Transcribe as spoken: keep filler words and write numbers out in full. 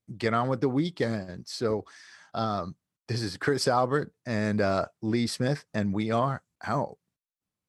get on with the weekend. So um, this is Chris Albert and uh, Lee Smith, and we are out.